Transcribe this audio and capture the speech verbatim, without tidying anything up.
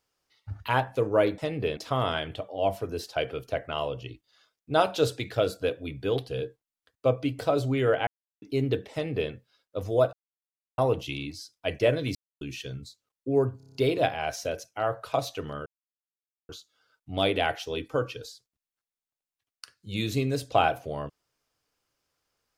at the right pendant time to offer this type of technology, not just because that we built it, but because we are actually independent of what technologies, identity solutions, or data assets our customers might actually purchase. Using this platform,